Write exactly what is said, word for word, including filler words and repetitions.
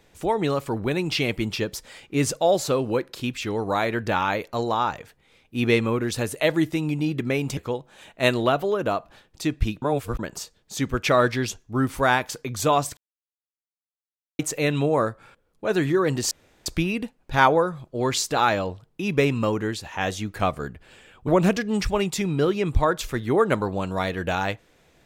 Formula for winning championships is also what keeps your ride or die alive. eBay Motors has everything you need to maintain and level it up to peak performance. Superchargers, roof racks, exhaust lights, and more. Whether you're into speed, power, or style, eBay Motors has you covered. one hundred twenty-two million parts for your number one ride or die.